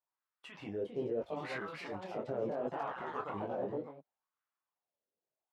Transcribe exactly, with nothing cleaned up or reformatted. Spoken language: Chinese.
具体的那个方式是查看大家的平台。